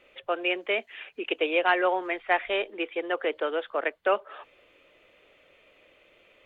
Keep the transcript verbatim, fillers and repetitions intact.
correspondiente y que te llega luego un mensaje diciendo que todo es correcto.